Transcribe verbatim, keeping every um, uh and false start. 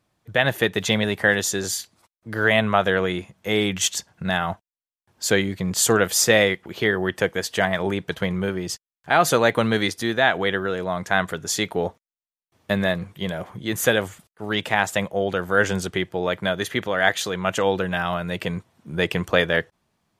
benefit that Jamie Lee Curtis is grandmotherly aged now. So you can sort of say, here, we took this giant leap between movies. I also like when movies do that, wait a really long time for the sequel. And then, you know, instead of recasting older versions of people, like, no, these people are actually much older now, and they can they can play their